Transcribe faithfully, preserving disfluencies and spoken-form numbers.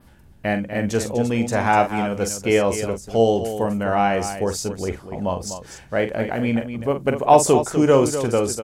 And and just and only just to have, to have, you know, the scales sort of pulled from their eyes forcibly, almost, right? I, I mean, I mean but, but also kudos to those